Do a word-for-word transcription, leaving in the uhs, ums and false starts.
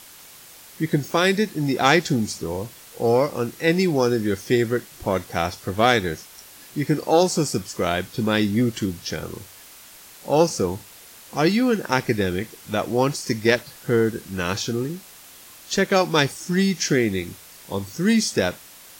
You can find it in the iTunes Store or on any one of your favorite podcast providers. You can also subscribe to my YouTube channel. Also, are you an academic that wants to get heard nationally? Check out my free training on three-step